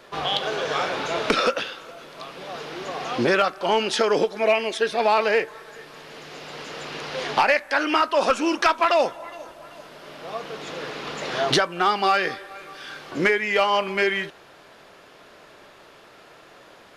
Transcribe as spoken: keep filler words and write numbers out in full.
मेरा कौम से और हुक्मरानों से सवाल है, अरे कलमा तो हुजूर का पढ़ो। जब नाम आए मेरी आन मेरी